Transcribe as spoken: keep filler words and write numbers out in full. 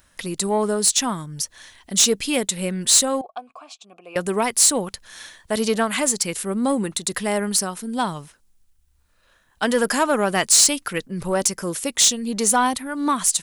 to all those charms, and she appeared to him so unquestionably of the right sort that he did not hesitate for a moment to declare himself in love. Under the cover of that sacred and poetical fiction he desired her a masterpiece